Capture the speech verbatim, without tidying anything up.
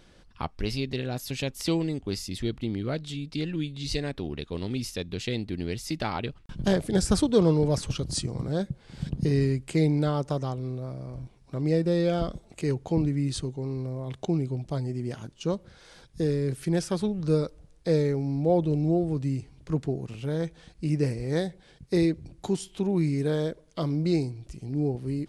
A presiedere l'associazione in questi suoi primi vagiti è Luigi Senatore, economista e docente universitario. Eh, Finestra Sud è una nuova associazione eh, che è nata da una, una mia idea che ho condiviso con alcuni compagni di viaggio. Eh, Finestra Sud è un modo nuovo di proporre idee e costruire ambienti nuovi